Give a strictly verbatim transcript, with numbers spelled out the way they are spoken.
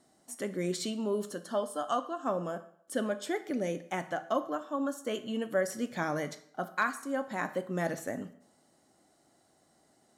degree, she moved to Tulsa, Oklahoma to matriculate at the Oklahoma State University College of Osteopathic Medicine.